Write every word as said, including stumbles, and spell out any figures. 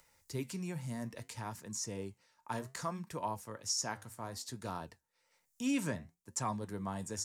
Take in your hand a calf and say, I have come to offer a sacrifice to God. Even, the Talmud reminds us,